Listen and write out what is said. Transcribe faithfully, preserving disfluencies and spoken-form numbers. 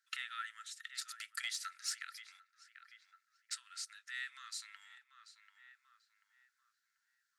系がありまして、ちょっとびっくりしたんですけれども、そうですね。で、まあその、